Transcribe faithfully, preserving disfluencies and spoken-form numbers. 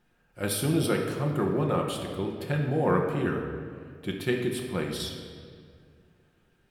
As soon as I conquer one obstacle, ten more appear to take its place.